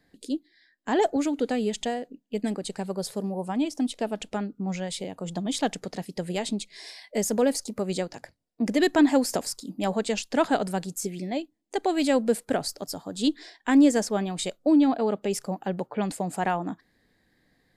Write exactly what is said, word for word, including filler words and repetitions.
Ale użył tutaj jeszcze jednego ciekawego sformułowania. Jestem ciekawa, czy pan może się jakoś domyśla, czy potrafi to wyjaśnić. Sobolewski powiedział tak. Gdyby pan Chełstowski miał chociaż trochę odwagi cywilnej, to powiedziałby wprost, o co chodzi, a nie zasłaniał się Unią Europejską albo klątwą faraona.